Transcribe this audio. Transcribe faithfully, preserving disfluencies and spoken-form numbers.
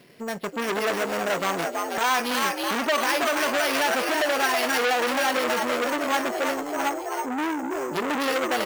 చెప్పులు వీరబ్రహ్మేంద్ర స్వామి. కానీ ఇంకో కాగితంలో కూడా ఇలా చెప్పింది కదా ఆయన ఇలా ఉండాలి అని చెప్పి ఎందుకు పాటిస్తలేదు, ఎందుకు లేదు తల్లి?